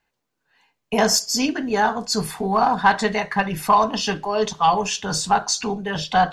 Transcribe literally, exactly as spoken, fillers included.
Erst sieben Jahre zuvor hatte der kalifornische Goldrausch das Wachstum der Stadt